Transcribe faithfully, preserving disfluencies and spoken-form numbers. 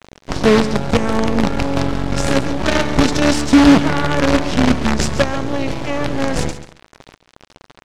closed him down. He said the rent was just too high to keep his family in this